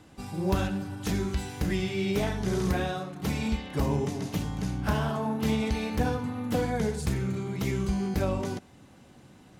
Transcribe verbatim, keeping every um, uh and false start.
One, two, three, and around we go. How many numbers do you know?